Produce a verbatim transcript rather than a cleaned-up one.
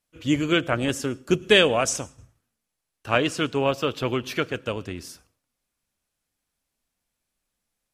비극을 당했을 그때 와서 다윗을 도와서 적을 추격했다고 돼 있어.